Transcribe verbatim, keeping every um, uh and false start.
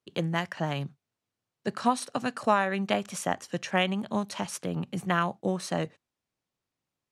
in their claim. The cost of acquiring datasets for training or testing is now also